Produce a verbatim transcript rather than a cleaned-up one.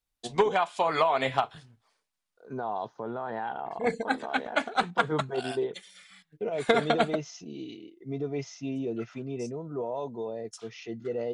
Sbuca follonica. No, Follonia no, Follonia è un po' più belli. Però ecco, mi dovessi, mi dovessi io definire in un luogo, ecco, sceglierei